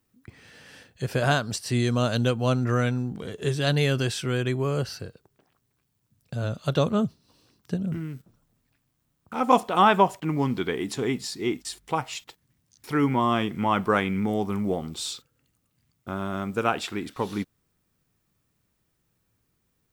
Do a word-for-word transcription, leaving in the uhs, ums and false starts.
if it happens to you, you might end up wondering, is any of this really worth it? Uh, I don't know. Don't know. Mm. I've often I've often wondered it. It's it's it's flashed through my, my brain more than once um, that actually it's probably